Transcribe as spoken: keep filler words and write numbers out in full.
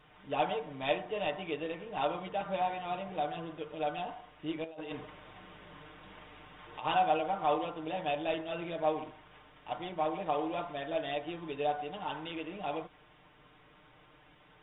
යමෙක් මැරිච්ච නැති ගෙදරකින් අවමිටක් හොයාගෙන වරින් ළමයා සුද්ධ ළමයා සිහි කරලා දෙන්න. අහලා බලපන් කවුරුවත් උඹලා මැරිලා ඉන්නවද කියලා පවුලේ. අපේ පවුලේ කවුරුවත් මැරිලා නැහැ කියපු ගෙදරක් තියෙනවා. අන්නේ ගෙදරින් අව